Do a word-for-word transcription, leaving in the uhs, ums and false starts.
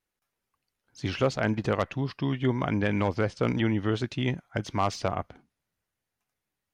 Sie schloss ein Literaturstudium an der Northwestern University als Master ab.